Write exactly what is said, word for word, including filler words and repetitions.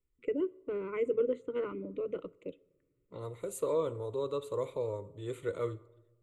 كده، فعايزة برضه اشتغل على الموضوع ده اكتر. انا بحس اه الموضوع ده بصراحة بيفرق قوي.